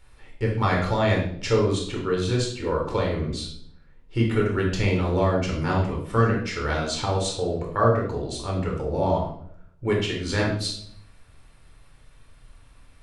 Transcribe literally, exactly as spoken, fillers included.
If my client chose to resist your claims, he could retain a large amount of furniture as household articles under the law, which exempts